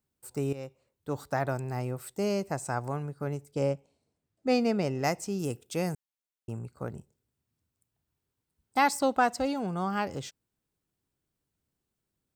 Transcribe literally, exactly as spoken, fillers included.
گفته دختران نیفته تصور میکنید که بین ملتی یک جنس میکنید. در صحبت‌های اونا هر اشاره